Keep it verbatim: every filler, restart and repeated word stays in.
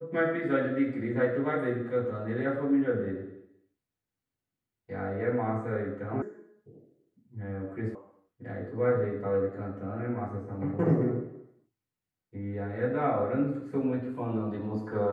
No episódio de Cris, aí tu vai ver ele cantando, ele e a família dele. E aí é massa, então. É, o Chris. E aí tu vai ver tá, ele cantando, é massa essa música. E aí é da hora. Eu não sou muito fã não de música